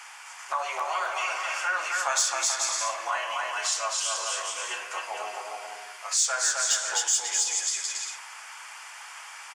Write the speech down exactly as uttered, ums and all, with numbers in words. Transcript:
Now, you are being fairly fussy about lining this up so that you get the whole uh, center as closely as you